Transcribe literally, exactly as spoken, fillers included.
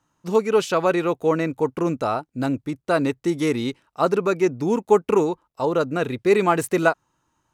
ಮುರ್ದ್ಹೋಗಿರೋ shower ಇರೋ ಕೋಣೆನ್ ಕೊಟ್ರೂಂತ ನಂಗ್ ಪಿತ್ತ ನೆತ್ತಿಗೇರಿ ಅದ್ರ್ ಬಗ್ಗೆ ದೂರ್ ಕೊಟ್ರೂ ಅವ್ರ್ ಅದ್ನ ರಿಪೇರಿ ಮಾಡಿಸ್ತಿಲ್ಲ.